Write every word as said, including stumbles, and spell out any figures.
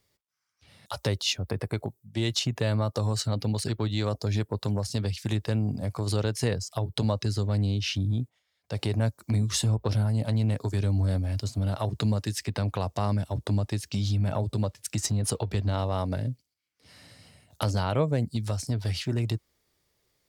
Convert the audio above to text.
A teď, jo, teď tak jako větší téma toho se na to musí podívat, to, že potom vlastně ve chvíli ten jako vzorec je zautomatizovanější, tak jednak my už si ho pořádně ani neuvědomujeme, to znamená automaticky tam klapáme, automaticky jíme, automaticky si něco objednáváme. A zároveň i vlastně ve chvíli, kdy